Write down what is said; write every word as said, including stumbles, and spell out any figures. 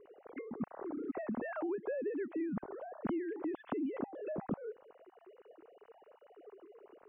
now with that interview, here is King.